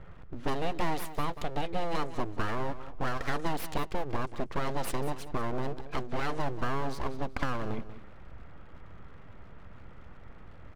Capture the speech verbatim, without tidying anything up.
The leaders fought the digging of the bow, while others scattered up to try the same experiment at the other bows of the colony.